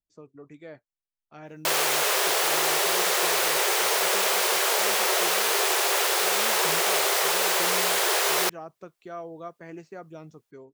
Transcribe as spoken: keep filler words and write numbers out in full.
सोच लो, ठीक है, आयरन रात तक क्या होगा पहले से आप जान सकते हो।